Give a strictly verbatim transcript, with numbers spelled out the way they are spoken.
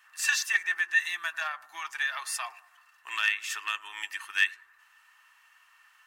چ شتێک دەبێت ئێمەدا بگۆڕدرێ ئەو ساڵ؟ وەڵای ئینشەڵا بە ئومیدی خودای.